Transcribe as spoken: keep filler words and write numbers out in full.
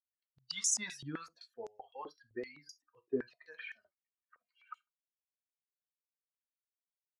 This is used for host-based authentication.